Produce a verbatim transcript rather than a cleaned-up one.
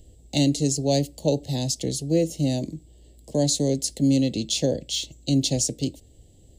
and his wife co-pastors with him Crossroads Community Church in Chesapeake.